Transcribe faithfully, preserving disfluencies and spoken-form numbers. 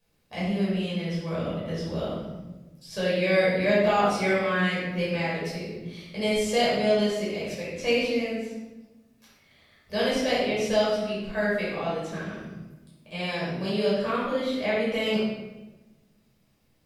and he would be in his world as well. So your your thoughts, your mind, they matter too. And then set realistic expectations. Don't expect yourself to be perfect all the time. And when you accomplish everything